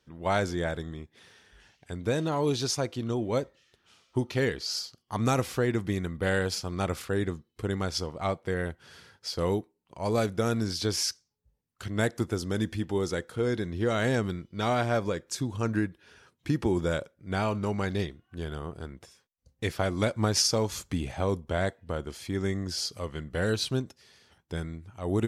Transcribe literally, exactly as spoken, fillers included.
Why is he adding me? And then I was just like, you know what? Who cares? I'm not afraid of being embarrassed. I'm not afraid of putting myself out there. So all I've done is just connect with as many people as I could. And here I am. And now I have like two hundred people that now know my name, you know. And if I let myself be held back by the feelings of embarrassment, then I would